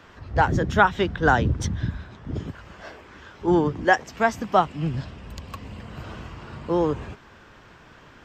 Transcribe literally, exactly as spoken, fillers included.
That's a traffic light. Oh, let's press the button. Oh.